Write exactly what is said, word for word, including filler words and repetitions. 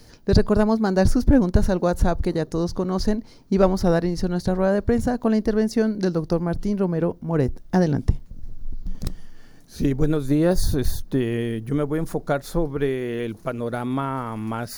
Les recordamos mandar sus preguntas al WhatsApp que ya todos conocen y vamos a dar inicio a nuestra rueda de prensa con la intervención del doctor Martín Romero Moret. Adelante. Sí, buenos días. Este, yo me voy a enfocar sobre el panorama más